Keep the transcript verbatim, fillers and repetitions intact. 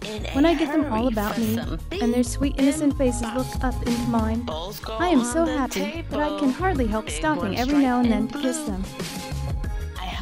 When I get them all about me, and their sweet innocent faces look up into mine, I am so happy that I can hardly help stopping every now and then to kiss them.